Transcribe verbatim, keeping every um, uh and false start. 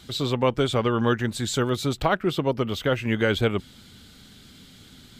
This is about this, other emergency services. Talk to us about the discussion you guys had